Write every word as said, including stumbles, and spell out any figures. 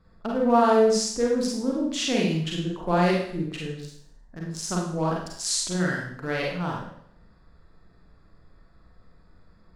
Otherwise, there was little change in the quiet features and somewhat stern gray eye.